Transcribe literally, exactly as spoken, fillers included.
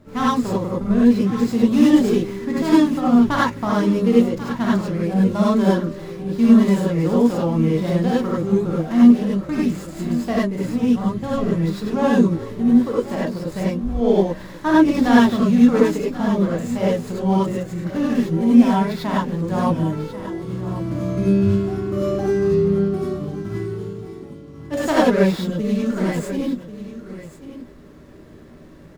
Council for promoting Christian unity returned from a fact-finding visit to Canterbury and London. Humanism is also on the agenda for a group of Anglican priests who spent this week on pilgrimage to Rome in the footsteps of Saint Paul, and the International Eucharistic Congress heads towards its conclusion in the Irish Chapel, Dublin. A celebration of the Eucharist.